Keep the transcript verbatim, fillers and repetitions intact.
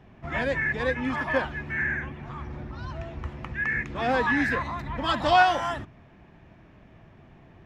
Get it, get it, and use the pick. Go ahead, use it. Come on, Doyle!